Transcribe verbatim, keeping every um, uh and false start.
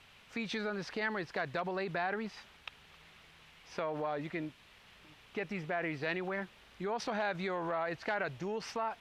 Features on this camera, it's got double A batteries. So uh, you can get these batteries anywhere. You also have your, uh, it's got a dual slot